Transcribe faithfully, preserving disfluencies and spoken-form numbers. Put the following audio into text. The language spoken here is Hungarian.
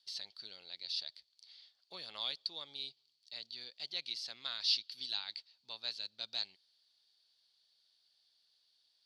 hiszen különlegesek. Olyan ajtó, ami egy, egy egészen másik világba vezet be bennünk.